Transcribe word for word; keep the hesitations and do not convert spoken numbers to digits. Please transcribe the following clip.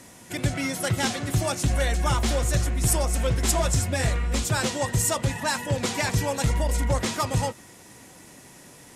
To me, it's like having your fortune read. Rhyme for a century sorcerer, the torch is mad. They try to walk the subway platform and gas you on like a postal worker coming home.